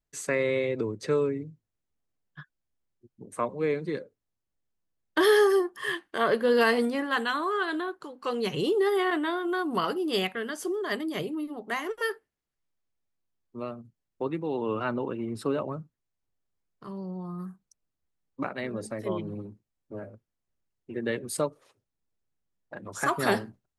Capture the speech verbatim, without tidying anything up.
Xe đồ chơi phóng ghê lắm chị ạ. Rồi, rồi, rồi hình như là nó nó còn, còn nhảy nữa ha, nó nó mở cái nhạc rồi nó súng lại nó nhảy nguyên một đám á. Vâng, phố đi bộ ở Hà Nội thì sôi động lắm. Ồ. Bạn em ở Sài thì Gòn thì, và, thì đến đấy cũng sốc, tại nó khác sốc nhau. hả?